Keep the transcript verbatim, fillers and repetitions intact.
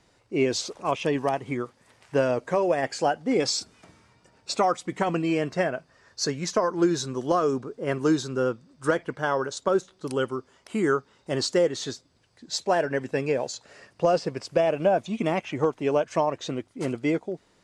is, I'll show you right here, the coax like this starts becoming the antenna. So you start losing the lobe and losing the directed power it's supposed to deliver here, and instead it's just splattering everything else. Plus, if it's bad enough, you can actually hurt the electronics in the, in the vehicle.